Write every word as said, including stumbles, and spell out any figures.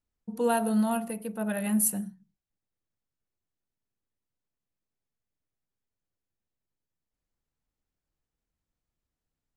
pro lado norte, aqui para Bragança.